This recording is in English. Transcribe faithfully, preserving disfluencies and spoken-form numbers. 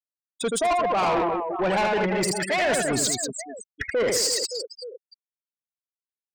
to talk about what happened in his parents was pissed.